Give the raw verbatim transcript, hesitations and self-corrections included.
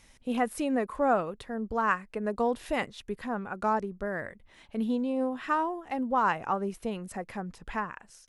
He had seen the crow turn black and the goldfinch become a gaudy bird, and he knew how and why all these things had come to pass.